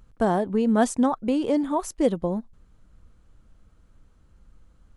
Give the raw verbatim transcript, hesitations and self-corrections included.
but we must not be inhospitable.